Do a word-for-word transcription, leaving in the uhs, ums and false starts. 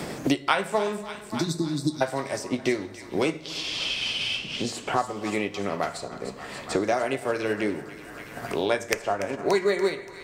The iPhone, this is the iPhone S E two, which is probably you need to know about something. So without any further ado, let's get started. Wait, wait, wait.